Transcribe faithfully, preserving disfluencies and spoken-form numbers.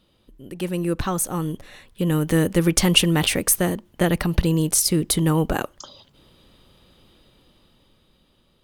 giving you a pulse on, you know, the, the retention metrics that, that a company needs to, to know about?